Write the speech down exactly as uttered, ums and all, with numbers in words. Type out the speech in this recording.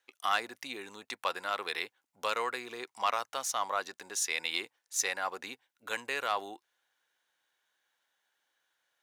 ആയിരത്തി എഴുന്നൂറ്റി പതിനാറ് വരെ ബറോഡയിലെ മറാത്ത സാമ്രാജ്യത്തിന്റെ സേനയെ സേനാപതി ഖണ്ഡേ റാവു